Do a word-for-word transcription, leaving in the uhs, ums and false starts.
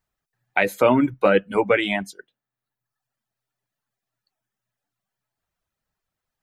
I phoned but nobody answered.